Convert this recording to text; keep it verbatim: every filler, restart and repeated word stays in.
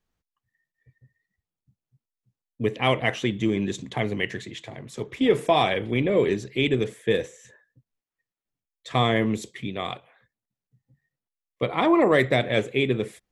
without actually doing this times the matrix each time. So P of five, we know, is a to the fifth times P naught. But I want to write that as a to the